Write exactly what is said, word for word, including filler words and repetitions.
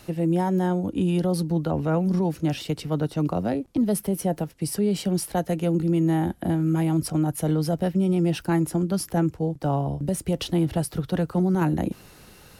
wymianę i rozbudowę również sieci wodociągowej. Inwestycja ta wpisuje się w strategię gminy mającą na celu zapewnienie mieszkańcom dostępu do bezpiecznej infrastruktury komunalnej.